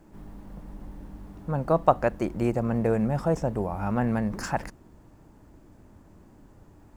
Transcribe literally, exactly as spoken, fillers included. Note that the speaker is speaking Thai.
มันก็ปกติดีแต่มันเดินไม่ค่อยสะดวกครับมันมันขัด